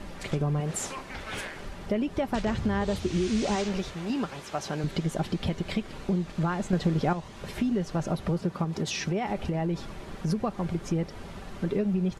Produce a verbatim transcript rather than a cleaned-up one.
Gregor meint's. Da liegt der Verdacht nahe, dass die E U eigentlich niemals was Vernünftiges auf die Kette kriegt und war es natürlich auch. Vieles, was aus Brüssel kommt, ist schwer erklärlich, super kompliziert und irgendwie nicht